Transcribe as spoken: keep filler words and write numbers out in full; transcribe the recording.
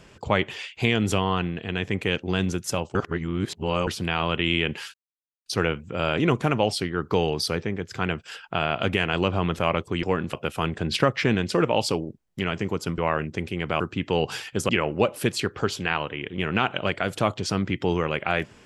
quite hands-on. And I think it lends itself where you use personality and sort of, uh, you know, kind of also your goals. So I think it's kind of, uh, again, I love how methodical you important about the fund construction, and sort of also, you know, I think what's in bar and thinking about for people is like, you know, what fits your personality, you know, not like I've talked to some people who are like, I